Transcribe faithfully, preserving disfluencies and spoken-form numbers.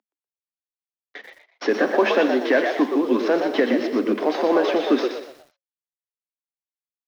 Cette approche syndicale s'oppose au syndicalisme de transformation sociale.